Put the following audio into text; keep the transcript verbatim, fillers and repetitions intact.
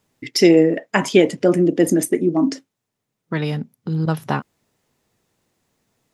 to adhere to building the business that you want. Brilliant. Love that.